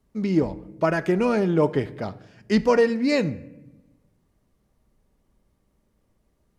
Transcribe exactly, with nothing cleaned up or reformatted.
Cambio para que no enloquezca y por el bien